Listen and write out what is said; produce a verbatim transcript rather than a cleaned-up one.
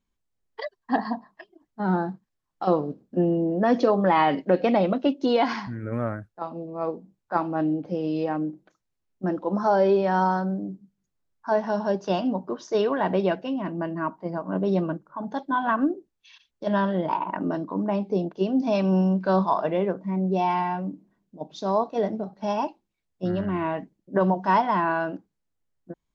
Ờ, ừ, ừ, nói chung là được cái này mất cái kia. Ừ, đúng rồi. Còn còn mình thì um, mình cũng hơi um, hơi hơi hơi chán một chút xíu là bây giờ cái ngành mình học thì thật ra bây giờ mình không thích nó lắm, cho nên là mình cũng đang tìm kiếm thêm cơ hội để được tham gia một số cái lĩnh vực khác. Thì nhưng Ừ. mà được một cái là